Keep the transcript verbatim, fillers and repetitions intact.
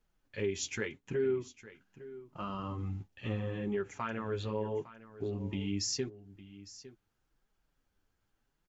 A straight through, straight through, um, and your final result will be simple.